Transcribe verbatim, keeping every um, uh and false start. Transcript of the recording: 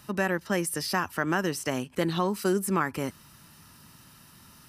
A better place to shop for Mother's Day than Whole Foods Market.